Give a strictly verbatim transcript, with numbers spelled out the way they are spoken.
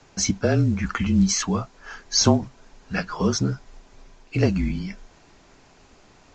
Les principales du Clunisois sont la Grosne et la Guye.